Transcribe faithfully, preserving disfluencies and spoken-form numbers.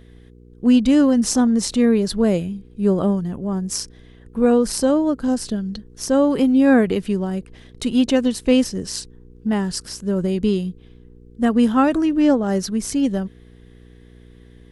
We do, in some mysterious way, you'll own at once, grow so accustomed, so inured, if you like, to each other's faces, masks though they be, that we hardly realize we see them.